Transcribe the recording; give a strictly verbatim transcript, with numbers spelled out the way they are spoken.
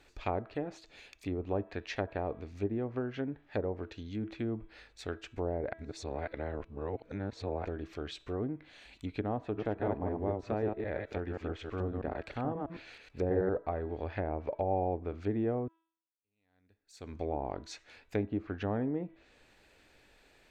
podcast. If you would like to check out the video version, head over to YouTube, search Brad thirty-first Brewing. You can also check out my website at thirty-first brewing dot com. There I will have all the videos and some blogs. Thank you for joining me.